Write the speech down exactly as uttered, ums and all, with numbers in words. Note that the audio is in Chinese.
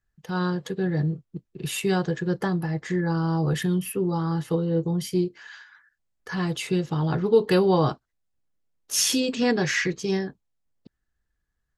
他这个人需要的这个蛋白质啊、维生素啊，所有的东西太缺乏了。如果给我七天的时间，